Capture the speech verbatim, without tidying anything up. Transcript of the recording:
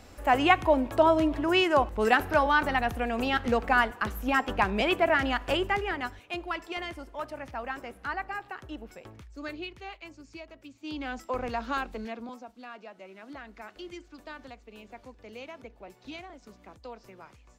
Estadía con todo incluido. Podrás probar de la gastronomía local, asiática, mediterránea e italiana en cualquiera de sus ocho restaurantes a la carta y buffet. Sumergirte en sus siete piscinas o relajarte en una hermosa playa de arena blanca y disfrutar de la experiencia coctelera de cualquiera de sus catorce bares.